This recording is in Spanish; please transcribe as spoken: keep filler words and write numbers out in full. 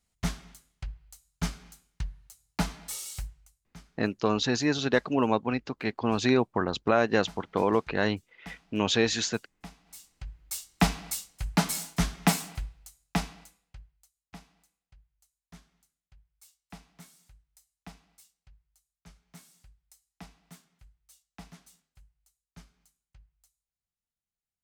Entonces, sí, eso sería como lo más bonito que he conocido por las playas, por todo lo que hay. No sé si usted...